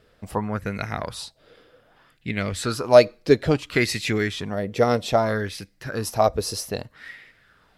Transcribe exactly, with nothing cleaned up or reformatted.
from within the house. You know, so it's like the Coach K situation, right? John Shire is his top assistant.